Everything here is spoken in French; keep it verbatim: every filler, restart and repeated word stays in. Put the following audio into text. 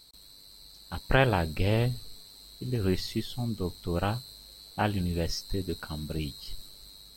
Après la guerre, il reçut son doctorat à l'université de Cambridge.